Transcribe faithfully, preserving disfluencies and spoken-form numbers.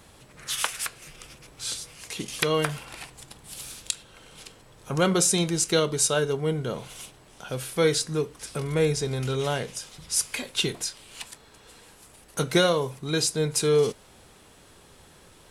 Just keep going. I remember seeing this girl beside the window. Her face looked amazing in the light. Sketch it. A girl listening to